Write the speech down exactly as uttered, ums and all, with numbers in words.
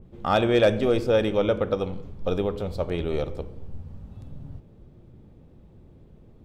ആലുവയിൽ അഞ്ചു വയസ്സുകാരി കൊല്ലപ്പെട്ടതും പ്രതിപക്ഷം സഭയിൽ ഉയർത്തും.